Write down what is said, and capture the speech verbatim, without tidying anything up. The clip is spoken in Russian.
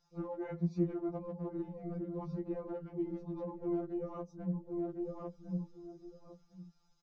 Залагает усилия в этом направлении, наряду с идеей добились на дорогу реализации, реализации, реализации.